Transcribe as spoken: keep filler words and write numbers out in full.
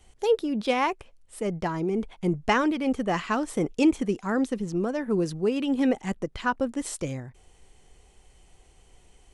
"Thank you, Jack," said Diamond, and bounded into the house and into the arms of his mother, who was waiting him at the top of the stair.